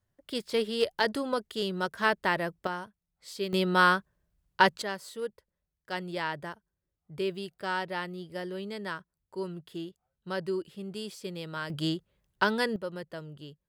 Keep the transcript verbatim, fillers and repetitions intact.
ꯆꯍꯤ ꯑꯗꯨꯃꯛꯀꯤ ꯃꯈꯥꯇꯥꯔꯛꯄ ꯁꯤꯅꯦꯃꯥ ꯑꯆꯁꯨꯠ ꯀꯟꯌꯥꯗ ꯗꯦꯕꯤꯀꯥ ꯔꯥꯅꯤꯒ ꯂꯣꯏꯅꯅ ꯀꯨꯝꯈꯤ, ꯃꯗꯨ ꯍꯤꯟꯗꯤ ꯁꯤꯅꯦꯃꯥꯒꯤ ꯑꯉꯟꯕ ꯃꯇꯝꯒꯤ